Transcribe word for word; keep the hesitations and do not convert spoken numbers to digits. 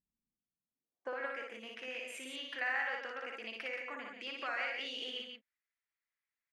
Todo lo que tiene que sí, claro, todo lo que tiene que ver con el tiempo. A ver, y y